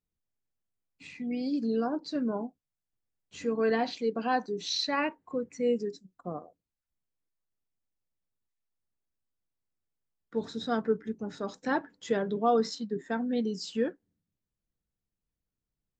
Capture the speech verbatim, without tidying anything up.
Puis, lentement, tu relâches les bras de chaque côté de ton corps pour que ce soit un peu plus confortable. Tu as le droit aussi de fermer les yeux